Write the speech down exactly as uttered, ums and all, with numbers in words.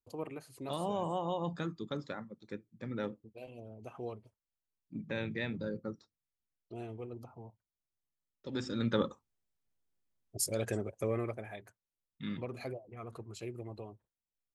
يعتبر لف في اه نفسه يعني. اه اه اه كلته كلته يا عم قبل كده، جامد قوي. ده ده حوار ده. ده جامد، ايوه كلته. ما بقول لك ده حوار. طب اسال انت بقى. اسالك انا بقى، طب انا اقول لك على حاجه، امم برضه حاجه ليها علاقه بمشاريب رمضان.